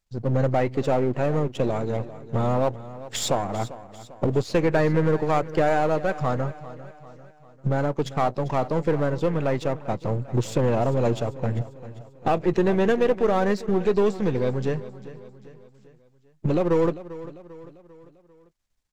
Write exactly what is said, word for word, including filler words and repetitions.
तो मैंने बाइक की चाबी उठाई, मैं चला गया, मैं सारा। और गुस्से के टाइम में मेरे को क्या याद आता है, खाना। मैं ना कुछ खाता हूँ खाता हूँ फिर मैंने सोचा मलाई चाप खाता हूँ, गुस्से में जा रहा मलाई चाप खाने। अब इतने में ना मेरे पुराने स्कूल के दोस्त मिल गए मुझे, मतलब रोड